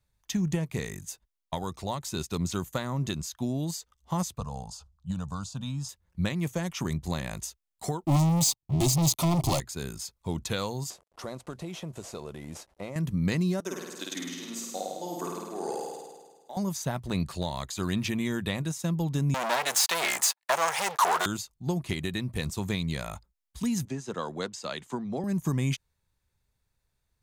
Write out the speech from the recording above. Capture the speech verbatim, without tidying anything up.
two decades. Our clock systems are found in schools, hospitals, universities, manufacturing plants, courtrooms, business complexes, hotels, transportation facilities, and many other institutions all over the world. All of Sapling clocks are engineered and assembled in the United States at our headquarters located in Pennsylvania. Please visit our website for more information.